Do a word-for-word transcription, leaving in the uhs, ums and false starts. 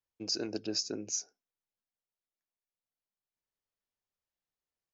in the distance